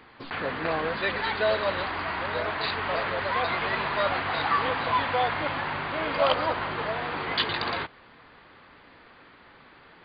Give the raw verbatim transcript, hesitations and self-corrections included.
sekiz daha var.